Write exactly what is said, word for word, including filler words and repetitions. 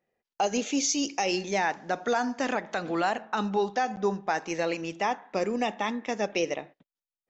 Edifici aïllat de planta rectangular envoltat d'un pati delimitat per una tanca de pedra.